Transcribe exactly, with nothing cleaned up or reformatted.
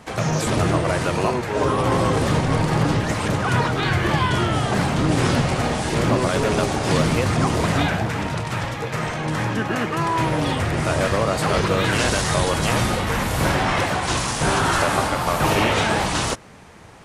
Possono prenderlo. Devo prendere da due hit. Kita hero Rascal Golnya dan powernya. Kita pakai power ini.